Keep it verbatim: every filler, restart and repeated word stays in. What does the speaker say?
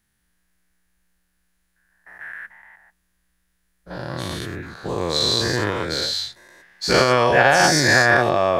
Um, plus. So that's uh,